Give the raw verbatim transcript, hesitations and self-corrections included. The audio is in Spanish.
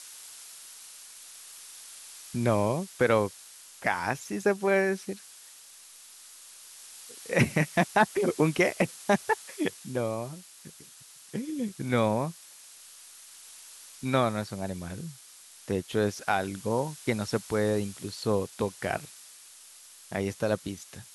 No, pero casi se puede decir. ¿Un qué? No, no, no, no es un animal. De hecho, es algo que no se puede incluso tocar. Ahí está la pista.